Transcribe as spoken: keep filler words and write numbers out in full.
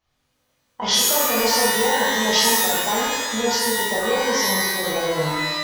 Així com que no sabia a quina gent pertany ni els criticaria ni se n'esborraria.